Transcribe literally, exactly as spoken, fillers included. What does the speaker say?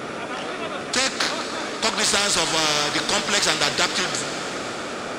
take cognizance of uh, the complex and adaptive